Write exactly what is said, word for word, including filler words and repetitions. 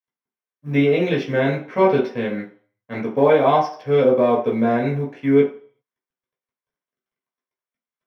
The Englishman prodded him, and the boy asked her about the man who cured